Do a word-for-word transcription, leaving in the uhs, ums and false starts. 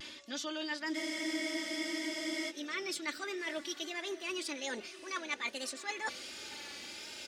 No solo en las grandes... Iman es una joven marroquí que lleva veinte años en León. Una buena parte de su sueldo...